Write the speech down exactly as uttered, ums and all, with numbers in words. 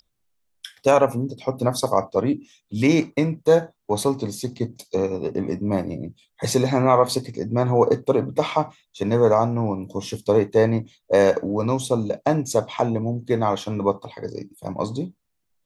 تعرف ان انت تحط نفسك على الطريق. ليه انت وصلت لسكه آه، الادمان يعني، بحيث ان احنا نعرف سكه الادمان هو ايه الطريق بتاعها عشان نبعد عنه ونخش في طريق تاني، آه، ونوصل لانسب حل ممكن علشان نبطل حاجه زي دي. فاهم قصدي؟